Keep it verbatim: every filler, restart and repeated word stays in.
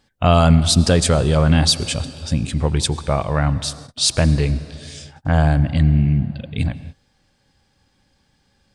Um, some data out of the O N S, which I, I think you can probably talk about around spending um, in, you know,